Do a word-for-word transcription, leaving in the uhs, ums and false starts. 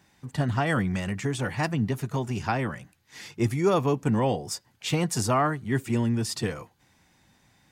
ten hiring managers are having difficulty hiring. If you have open roles, chances are you're feeling this too.